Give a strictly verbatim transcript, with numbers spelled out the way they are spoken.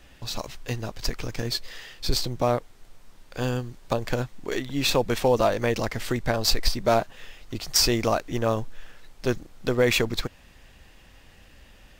sort of in that particular case, system bar, um, banker. You saw before that it made like a three pound sixty bet. You can see, like, you know, the the ratio between